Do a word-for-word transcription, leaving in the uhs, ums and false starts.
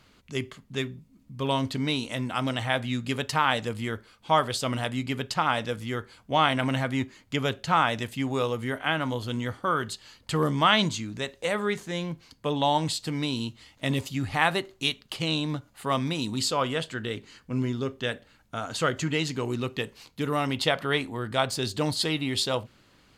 they they belong to me, and I'm going to have you give a tithe of your harvest. I'm going to have you give a tithe of your wine. I'm going to have you give a tithe, if you will, of your animals and your herds, to remind you that everything belongs to me, and if you have it, it came from me. We saw yesterday when we looked at, uh, sorry, two days ago, we looked at Deuteronomy chapter eight, where God says, don't say to yourself,